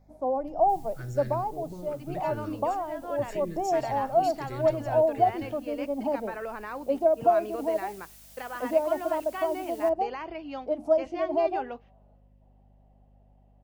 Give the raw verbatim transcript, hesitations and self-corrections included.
authority over it. The Bible says we are to bind or forbid on earth what is already forbidden in heaven. Is there a place in heaven? Trabajaré con los alcaldes de la región, que sean ellos los